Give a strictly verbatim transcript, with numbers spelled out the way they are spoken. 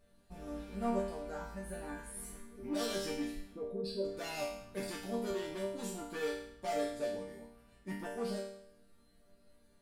Много толга за нас. Najveće bih pokušao da sekundarno uzmete pare za gorivo. I pokušao